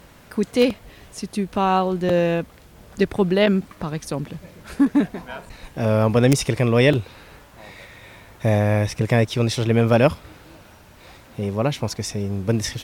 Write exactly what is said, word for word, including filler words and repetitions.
écouter si tu parles de, de problèmes, par exemple. euh, un bon ami, c'est quelqu'un de loyal. Euh, c'est quelqu'un avec qui on échange les mêmes valeurs. Et voilà, je pense que c'est une bonne description.